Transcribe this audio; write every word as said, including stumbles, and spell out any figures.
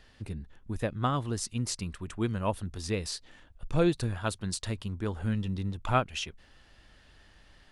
Lincoln, with that marvellous instinct which women often possess, opposed her husband's taking Bill Herndon into partnership.